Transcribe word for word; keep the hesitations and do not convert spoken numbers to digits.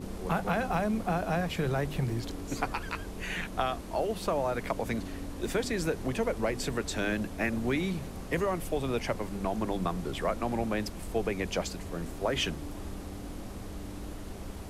I, I, I'm, I actually like him these days. uh, also, I'll add a couple of things. The first is that we talk about rates of return, and we, everyone falls into the trap of nominal numbers, right? Nominal means before being adjusted for inflation.